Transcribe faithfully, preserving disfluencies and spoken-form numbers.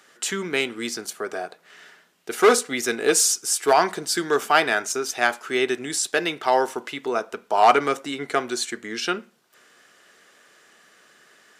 Two main reasons for that. The first reason is strong consumer finances have created new spending power for people at the bottom of the income distribution.